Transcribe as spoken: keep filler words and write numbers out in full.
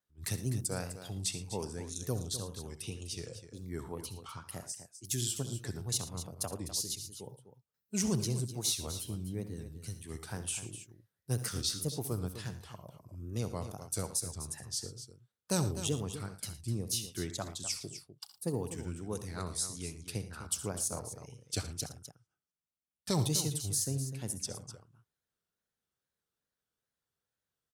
你们肯定在通勤或者在移动的时候都会听一些音乐或者听 podcast， 也就是说你可能会想办法找点事情做。如果你今天是不喜欢听音乐的人，你可能就会看书。那可惜这部分的探讨没有办法在我身上产生，但我认为它肯定有其对照之处。这个我觉得如果等一下有实验，你可以拿出来稍微讲一讲。但我就先从声音开始讲吧。